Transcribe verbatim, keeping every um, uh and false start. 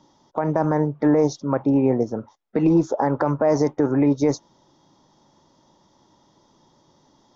fundamentalist materialism belief and compares it to religious